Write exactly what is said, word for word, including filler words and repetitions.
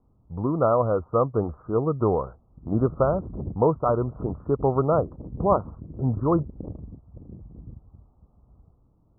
Blue Nile has something she'll adore. Need it fast? Most items can ship overnight. Plus, enjoy...